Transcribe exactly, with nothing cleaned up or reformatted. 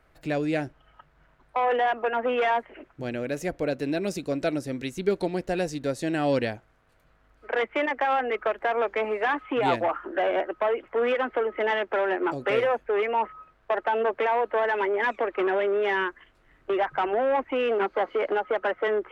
Claudia. Hola, buenos días. Bueno, gracias por atendernos y contarnos en principio cómo está la situación ahora. Recién acaban de cortar lo que es gas y Bien. agua. De, pudieron solucionar el problema, okay. pero estuvimos cortando clavo toda la mañana porque no venía ni gas camusi, no se hacía, no hacía presencia